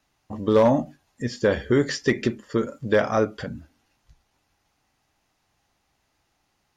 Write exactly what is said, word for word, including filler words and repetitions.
Mont Blanc ist der höchste Gipfel der Alpen.